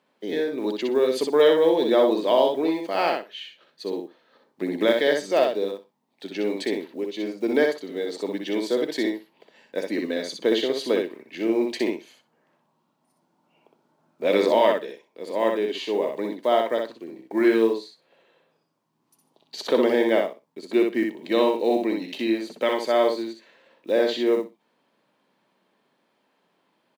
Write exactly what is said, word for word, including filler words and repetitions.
and with your sombrero, and y'all was all green for Irish. So bring your black asses out there to Juneteenth, which is the next event. It's going to be June seventeenth. That's the Emancipation of Slavery, Juneteenth. That is our day. That's our day to show out. Bring your firecrackers, bring your grills. Just come and hang out. It's good people. Young, old, bring your kids. Bounce houses. Last year,